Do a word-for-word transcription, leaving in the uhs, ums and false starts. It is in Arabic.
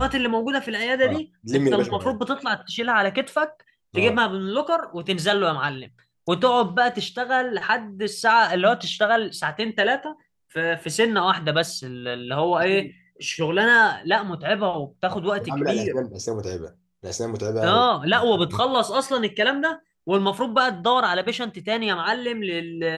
اللي موجوده في العياده اه دي لم انت يا باشا المفروض معاك. بتطلع تشيلها على كتفك، اه تجيبها من اللوكر وتنزل له يا معلم، وتقعد بقى تشتغل لحد الساعه اللي هو تشتغل ساعتين ثلاثه في في سنه واحده، بس اللي هو ايه الشغلانه لا متعبه وبتاخد وقت يا عم لا، كبير. الاسنان الاسنان متعبه، الاسنان متعبه قوي. اه لا، وبتخلص اصلا الكلام ده، والمفروض بقى تدور على بيشنت تاني يا معلم